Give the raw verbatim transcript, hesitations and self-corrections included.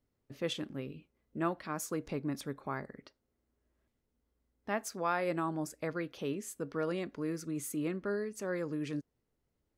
efficiently, no costly pigments required. That's why in almost every case, the brilliant blues we see in birds are illusions.